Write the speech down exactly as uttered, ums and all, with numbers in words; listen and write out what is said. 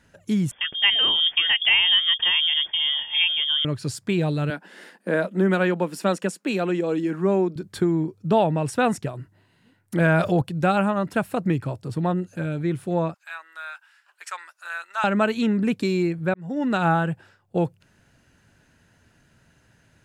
is men också spelare. Eh, numera jobbar för Svenska Spel och gör ju Road to Damallsvenskan. Eh, och där har han träffat Mikato. Så om man eh, vill få en eh, liksom, eh, närmare inblick i vem hon är och